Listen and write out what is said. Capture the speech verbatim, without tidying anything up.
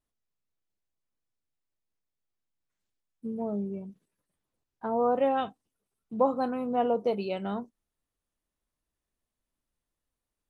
Muy bien. Ahora vos ganó la lotería, ¿no?